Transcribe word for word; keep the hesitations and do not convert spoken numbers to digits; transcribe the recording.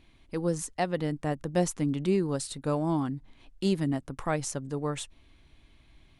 It was evident that the best thing to do was to go on, even at the price of the worst.